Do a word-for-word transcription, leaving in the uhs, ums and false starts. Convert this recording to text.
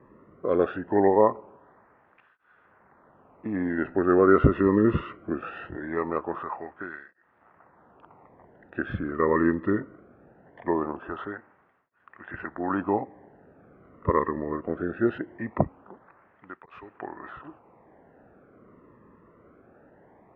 a la psicóloga y después de varias sesiones, pues ella me aconsejó que, que si era valiente lo denunciase, lo hiciese público para remover conciencias y de paso por eso.